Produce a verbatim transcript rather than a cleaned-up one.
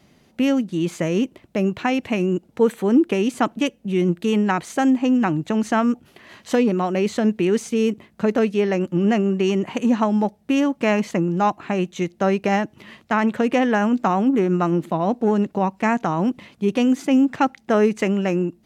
標而死，並批評撥款幾十億元建立新氫能中心。雖然莫里遜表示佢對二零五零年氣候目標嘅承諾係絕對嘅，但佢嘅兩黨聯盟夥伴國家黨已經升級對淨零